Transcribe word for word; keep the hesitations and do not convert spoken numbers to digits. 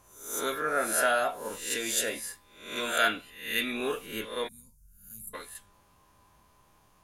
Fue protagonizada por Chevy Chase, John Candy, Demi Moore y el propio Mike Royce.